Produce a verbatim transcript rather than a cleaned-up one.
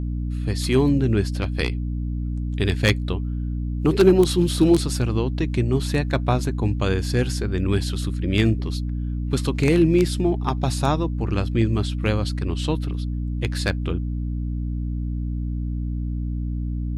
Confesión de nuestra fe. En efecto, no tenemos un sumo sacerdote que no sea capaz de compadecerse de nuestros sufrimientos, puesto que Él mismo ha pasado por las mismas pruebas que nosotros, excepto el